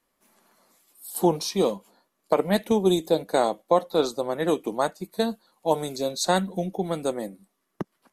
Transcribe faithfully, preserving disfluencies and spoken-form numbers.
Funció: permet obrir i tancar portes de manera automàtica o mitjançant un comandament.